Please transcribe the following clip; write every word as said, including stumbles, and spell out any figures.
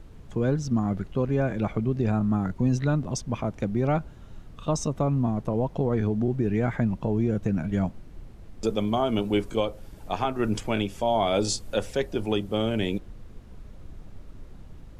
ويلز مع فيكتوريا إلى حدودها مع كوينزلاند أصبحت كبيرة، خاصة مع توقع هبوب رياح قوية اليوم. At the moment we've got one hundred twenty fires effectively burning.